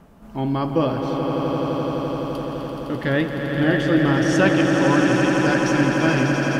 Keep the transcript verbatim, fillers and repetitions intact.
on my bus. Okay, and actually my second card is the exact same thing.